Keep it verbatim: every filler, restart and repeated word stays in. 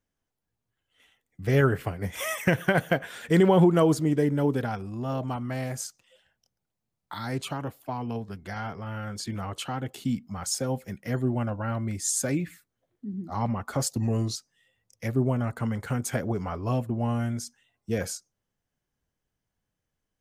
Very funny. Anyone who knows me, they know that I love my mask. I try to follow the guidelines. You know, I try to keep myself and everyone around me safe. Mm-hmm. All my customers, everyone I come in contact with, my loved ones. Yes.